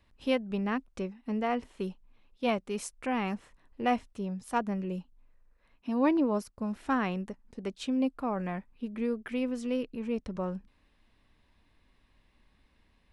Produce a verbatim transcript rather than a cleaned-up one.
He had been active and healthy, yet his strength left him suddenly, and when he was confined to the chimney corner, he grew grievously irritable.